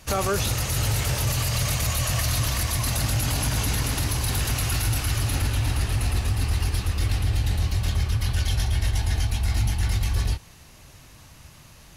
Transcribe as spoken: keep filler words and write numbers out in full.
covers.